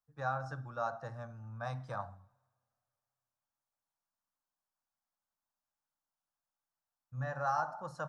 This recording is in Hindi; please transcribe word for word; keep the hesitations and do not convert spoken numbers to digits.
प्यार से बुलाते हैं, मैं क्या हूँ? मैं रात को सब